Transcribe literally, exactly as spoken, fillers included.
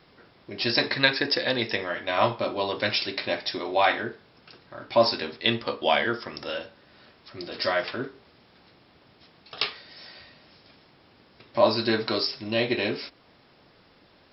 which isn't connected to anything right now, but will eventually connect to a wire, or a positive input wire from the from the driver. Positive goes to the negative.